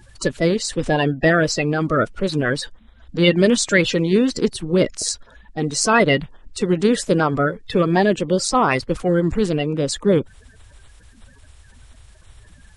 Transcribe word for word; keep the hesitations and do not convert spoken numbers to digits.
To face with an embarrassing number of prisoners, the administration used its wits and decided to reduce the number to a manageable size before imprisoning this group.